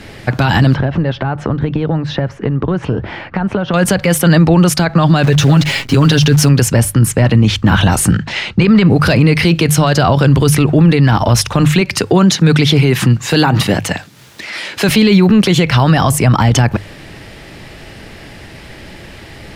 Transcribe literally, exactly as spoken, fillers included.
Bei einem Treffen der Staats- und Regierungschefs in Brüssel. Kanzler Scholz hat gestern im Bundestag nochmal betont, die Unterstützung des Westens werde nicht nachlassen. Neben dem Ukraine-Krieg geht es heute auch in Brüssel um den Nahostkonflikt und mögliche Hilfen für Landwirte. Für viele Jugendliche kaum mehr aus ihrem Alltag